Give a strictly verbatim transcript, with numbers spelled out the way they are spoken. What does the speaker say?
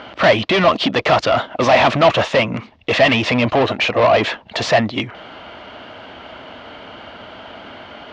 Pray do not keep the cutter, as I have not a thing, if anything important should arrive, to send you.